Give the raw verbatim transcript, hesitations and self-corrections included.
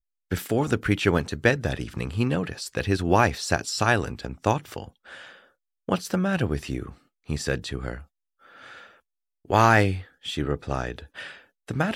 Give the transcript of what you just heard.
Before the preacher went to bed that evening, he noticed that his wife sat silent and thoughtful. "What's the matter with you?" he said to her. "Why," she replied, "the matter